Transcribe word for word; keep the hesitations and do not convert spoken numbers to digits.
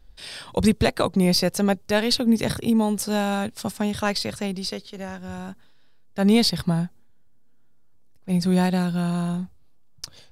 op die plekken ook neerzetten. Maar daar is ook niet echt iemand uh, van, van je gelijk zegt, hé, hey, die zet je daar, uh, daar neer, zeg maar. Ik weet niet hoe jij daar... Uh...